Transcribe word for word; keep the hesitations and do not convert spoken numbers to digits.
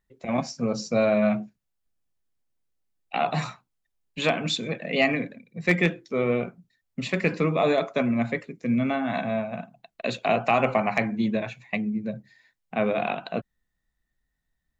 كمصر بس آه، مش مش يعني فكرة آه، مش فكرة هروب قوي أكتر من فكرة إن أنا آه، أش- أتعرف على حاجة جديدة، أشوف حاجة جديدة، أبقى